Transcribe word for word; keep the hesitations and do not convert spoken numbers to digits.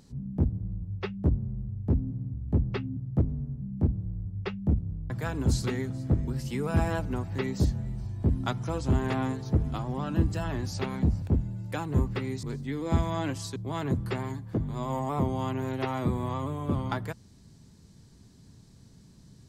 I got no sleep, with you I have no peace. I close my eyes, I wanna die inside. Got no peace, with you I wanna sit, wanna cry. Oh, I wanna die, oh, oh, oh. I got